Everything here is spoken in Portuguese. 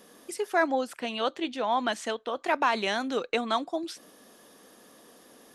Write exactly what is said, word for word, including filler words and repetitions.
E se for música em outro idioma, se eu tô trabalhando, eu não cons